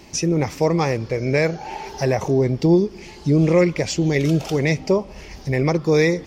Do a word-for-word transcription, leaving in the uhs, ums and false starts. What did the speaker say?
Siendo una forma de entender a la juventud y un rol que asume el INJU en esto, en el marco de